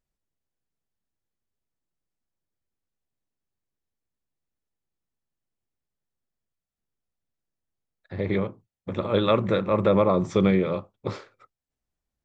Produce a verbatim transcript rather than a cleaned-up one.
ايوه. لا، الارض الارض عباره عن صينيه اه.